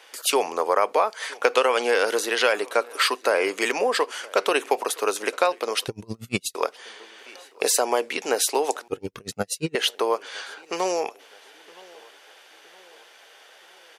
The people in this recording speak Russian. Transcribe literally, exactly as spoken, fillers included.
темного раба, которого они разряжали как шута и вельможу, который их попросту развлекал, потому что им было весело. И самое обидное слово, которое они произносили, что, ну,